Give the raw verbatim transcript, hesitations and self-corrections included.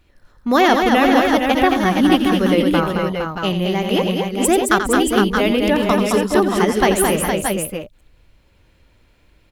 মই আপোনাৰ মুখত এটা হাঁহি দেখিবলৈ পাওঁ। এনে লাগে যেন আপুনি ইণ্টাৰনেটৰ সংযোগটো ভাল পাইছে।